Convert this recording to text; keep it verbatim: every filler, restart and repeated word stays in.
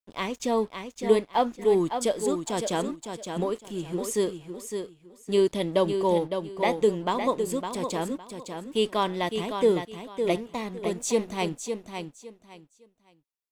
Ái Châu luôn âm phù trợ giúp cho Trẫm mỗi khi hữu sự. Như thần Đồng Cổ đã từng báo mộng giúp cho Trẫm khi còn là thái tử đánh tan quân Chiêm Thành.